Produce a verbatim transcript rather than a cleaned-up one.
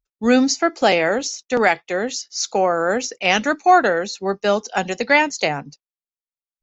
Rooms for players, directors, scorers and reporters were built under the grandstand.